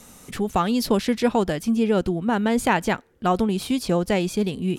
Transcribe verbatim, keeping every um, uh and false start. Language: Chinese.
除防疫措施之后的经济热度慢慢下降，劳动力需求在一些领域